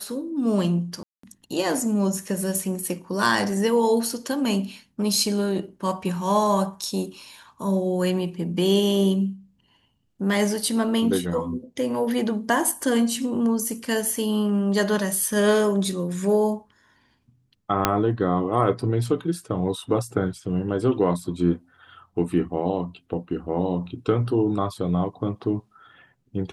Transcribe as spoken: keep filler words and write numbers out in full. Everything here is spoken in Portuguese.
muito. E as músicas assim seculares eu ouço também, no estilo pop rock ou M P B, mas ultimamente Legal. eu tenho ouvido bastante música assim de adoração, de louvor. Ah, legal. Ah, eu também sou cristão, ouço bastante também, mas eu gosto de ouvir rock, pop rock, tanto nacional quanto